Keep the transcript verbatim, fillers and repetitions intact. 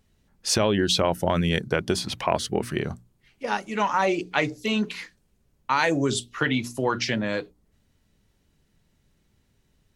sell yourself on the that this is possible for you? Yeah, you know, I I think I was pretty fortunate